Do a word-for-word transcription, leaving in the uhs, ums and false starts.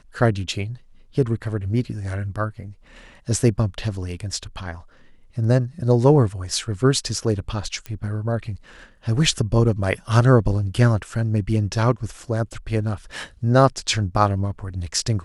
cried Eugene. He had recovered immediately on embarking, as they bumped heavily against a pile, and then, in a lower voice, reversed his late apostrophe by remarking, "I wish the boat of my honorable and gallant friend may be endowed with philanthropy enough not to turn bottom upward and extinguish